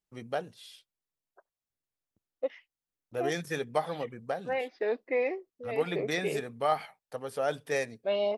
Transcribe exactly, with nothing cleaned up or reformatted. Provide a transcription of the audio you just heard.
بيتبلش. ده بينزل البحر وما بيتبلش. ماشي اوكي، انا بقول لك ماشي بينزل اوكي البحر. طب سؤال تاني. ماشي